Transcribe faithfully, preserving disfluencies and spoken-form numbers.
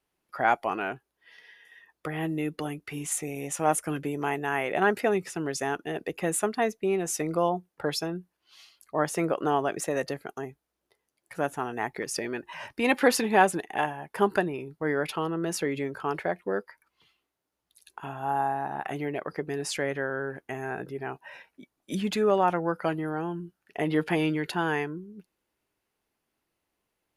crap on a brand new blank P C, so that's gonna be my night, and I'm feeling some resentment because sometimes being a single person or a single no, let me say that differently, 'cause that's not an accurate statement. Being a person who has an a company where you're autonomous or you're doing contract work uh, and you're a network administrator and, you know, y you do a lotta work on your own, and you're paying your time.